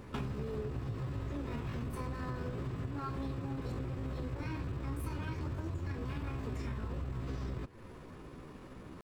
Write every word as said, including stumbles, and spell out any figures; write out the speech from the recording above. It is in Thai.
คือแบบอาจจะลองมองในมุมอีกมุมหนึ่งว่าน้องซาร่าเขาก็มีความน่ารักของเขา